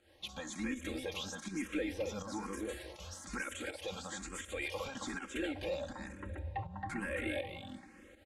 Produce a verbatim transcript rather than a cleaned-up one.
Bez limitu za wszystkimi Play za zero złotych. Sprawdź dostępność w twojej ofercie na Play kropka p l. Play.